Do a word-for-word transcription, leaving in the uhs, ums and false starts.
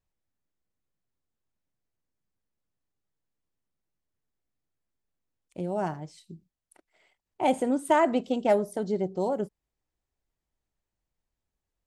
Eu acho. É, você não sabe quem que é o seu diretor?